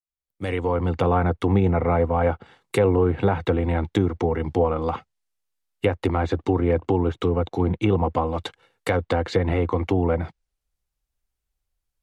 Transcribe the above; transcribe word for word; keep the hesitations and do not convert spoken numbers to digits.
Merivoimilta lainattu miinanraivaaja kellui lähtölinjan Tyrpuurin puolella. Jättimäiset purjeet pullistuivat kuin ilmapallot käyttääkseen heikon tuulen